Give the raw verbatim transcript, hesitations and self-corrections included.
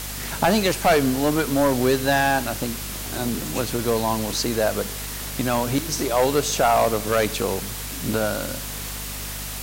I think there's probably a little bit more with that. I think and as we go along, we'll see that. But, you know, he's the oldest child of Rachel. The